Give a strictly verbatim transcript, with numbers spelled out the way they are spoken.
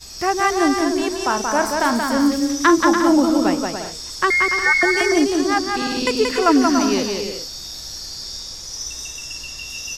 नोंथाङा नोंथांनि पार्कार स्टान्टजों आंखौ गोमोहोबाय। आं नोंथाङा बेबायदि खालामनो हायो।